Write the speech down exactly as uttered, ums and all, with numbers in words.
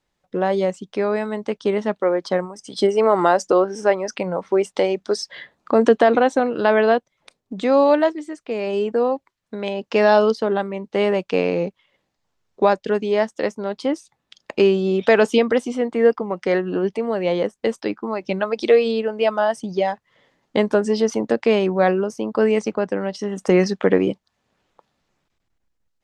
playa, así que obviamente quieres aprovechar muchísimo más todos esos años que no fuiste y pues con total razón, la verdad, yo las veces que he ido me he quedado solamente de que cuatro días, tres noches, y pero siempre sí he sentido como que el último día ya es- estoy como de que no me quiero ir un día más y ya. Entonces yo siento que igual los cinco días y cuatro noches estaría súper bien.